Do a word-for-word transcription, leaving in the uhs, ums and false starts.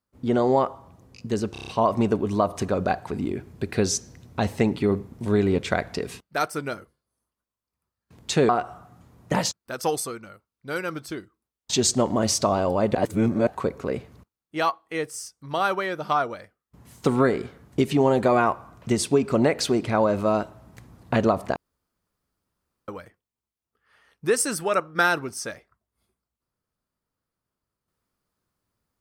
You know what? There's a part of me that would love to go back with you because I think you're really attractive. That's a no. Two. Uh, that's that's also no. No number two. Just not my style. I move quickly. Yeah, it's my way or the highway. Three. If you want to go out this week or next week, however, I'd love that. Highway. This is what a man would say.